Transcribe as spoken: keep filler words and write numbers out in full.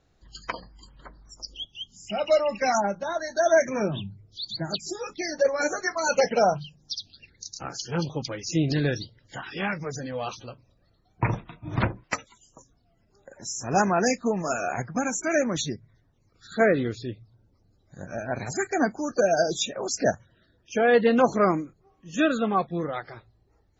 صبر وکړه، دا دې درکړم. دا څوک یې دروازه دې ماته کړه؟ اکرم خو پیسې نه لري، تحریار به ځنې واخلم. سلام علیکم اکبر، ستړی مه شي. خیر یوسي، راځه که نه کور ته چای وڅښه. چای دې نه خورم، ژر زما پور راکړه.